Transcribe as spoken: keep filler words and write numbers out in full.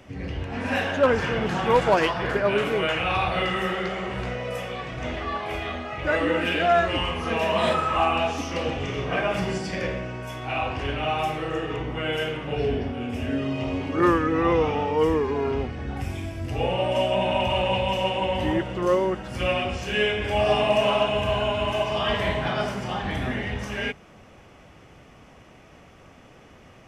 Joey's doing a straw bite, a bit of it. Go Joey! Right on his tip. How can I hurt when holding you? Warm, deep throat. Touching warm. Timing, how about some timing?